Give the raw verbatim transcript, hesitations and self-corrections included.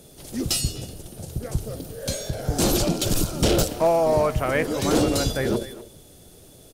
Oh, otra vez, comando noventa y dos.